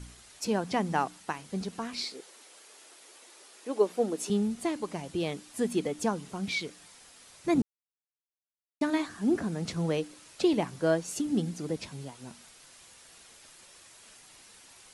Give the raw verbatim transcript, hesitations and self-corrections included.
却要占到百分之八十。如果父母亲再不改变自己的教育方式，那你将来很可能成为这两个新民族的成员了。